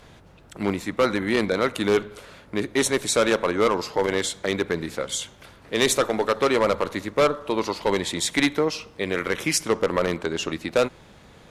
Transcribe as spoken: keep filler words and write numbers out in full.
municipal de vivienda en alquiler es necesaria para ayudar a los jóvenes a independizarse. En esta convocatoria van a participar todos los jóvenes inscritos en el registro permanente de solicitantes